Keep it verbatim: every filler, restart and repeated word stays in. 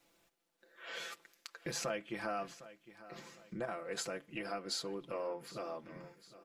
It's like you have, no, it's like you have a sort of um,